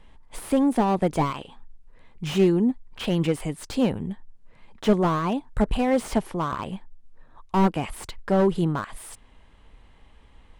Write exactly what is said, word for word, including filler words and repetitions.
sings all the day. June changes his tune. July prepares to fly. August, go he must.